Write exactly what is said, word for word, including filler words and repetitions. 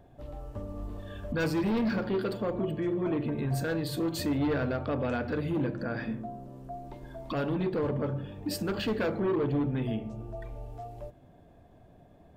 नाज़रीन, हकीकत ख्वाह कुछ भी हो, लेकिन इंसानी सोच से ये इलाका बालातर ही लगता है। कानूनी तौर पर इस नक्शे का कोई वजूद नहीं।